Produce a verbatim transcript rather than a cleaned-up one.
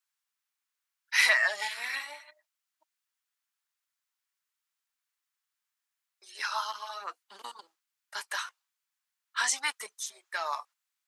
へえ。いや、うん。だって、は初めて聞いた。